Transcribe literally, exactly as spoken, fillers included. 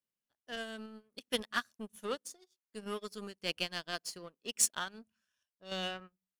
Ähm, ich bin achtundvierzig, gehöre somit der Generation X an. Ähm